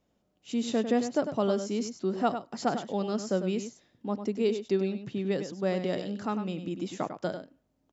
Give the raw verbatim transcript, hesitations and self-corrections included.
She suggested policies to help such owners service mortgages during periods where their income may be disrupted.